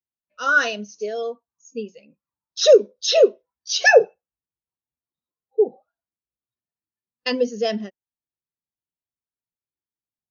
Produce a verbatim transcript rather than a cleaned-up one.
I am still sneezing. Choo, choo, choo! Whew. And Missus M has